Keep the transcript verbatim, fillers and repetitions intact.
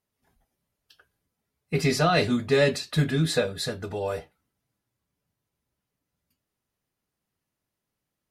"It is I who dared to do so," said the boy.